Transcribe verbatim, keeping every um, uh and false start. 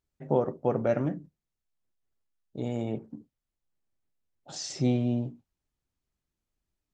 por, por verme. Eh, si